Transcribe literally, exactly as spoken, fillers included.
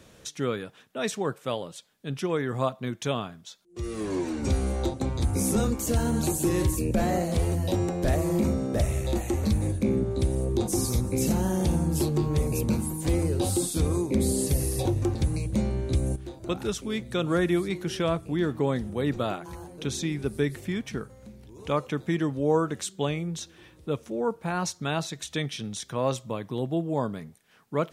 Australia. Nice work, fellas. Enjoy your hot new times. Sometimes it's bad, bad, bad. Sometimes it makes me feel so sad. But this week on Radio EcoShock, we are going way back to see the big future. Doctor Peter Ward explains the four past mass extinctions caused by global warming.